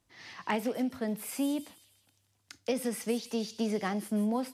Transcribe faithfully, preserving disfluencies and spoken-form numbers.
Also im Prinzip ist es wichtig, diese ganzen Muster